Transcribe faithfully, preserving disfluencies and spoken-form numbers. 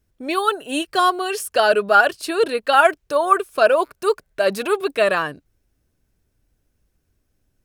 میون e commerce کارٕبار چھ ریکارڈ توڑ فروختک تجربہٕ کران۔